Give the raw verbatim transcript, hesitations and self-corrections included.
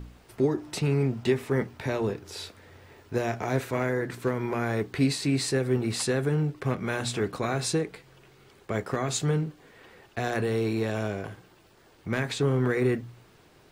fourteen different pellets that I fired from my P C seventy-seven Pumpmaster Classic by Crosman at a uh, maximum rated